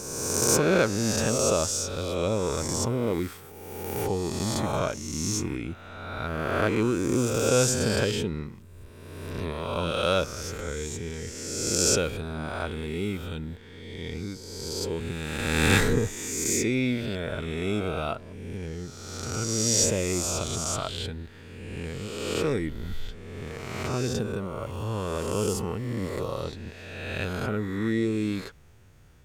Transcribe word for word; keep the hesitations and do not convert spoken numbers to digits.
we fall into quite easily. Uh, it was the first temptation on earth, so surfing Adam and Eve, and talking Eve, Adam and Eve about, you know, say such and such, and you know, really kind of tell them like, oh, like, God doesn't want you, God, and kind of really